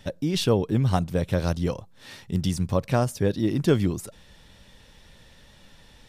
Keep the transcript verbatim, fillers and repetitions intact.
E-Show im Handwerkerradio. In diesem Podcast hört ihr Interviews.